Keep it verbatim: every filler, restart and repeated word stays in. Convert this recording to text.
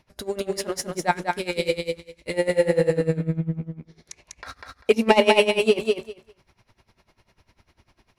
infortuni, mi sono sentita anche ehm, rimanere